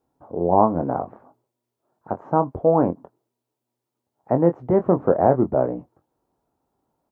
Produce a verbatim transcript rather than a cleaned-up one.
long enough, at some point, and it's different for everybody,